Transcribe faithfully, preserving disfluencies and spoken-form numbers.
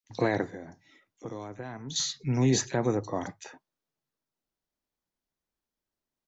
Clergue, però Adams no hi estava d'acord.